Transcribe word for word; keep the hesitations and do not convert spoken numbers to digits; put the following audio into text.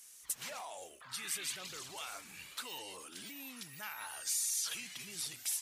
Yo, this is number one, Colinas Hit Music